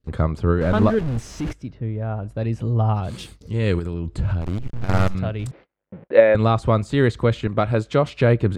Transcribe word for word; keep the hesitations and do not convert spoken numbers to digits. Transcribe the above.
come through. And one hundred sixty-two lo- yards. That is large. Yeah, with a little tutty. Um, tutty. And last one, serious question, but has Josh Jacobs